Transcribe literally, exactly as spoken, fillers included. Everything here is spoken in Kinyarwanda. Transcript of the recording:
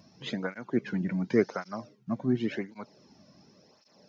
inshingano yo kwicungira umutekano no kuba ijisho ry'umutekano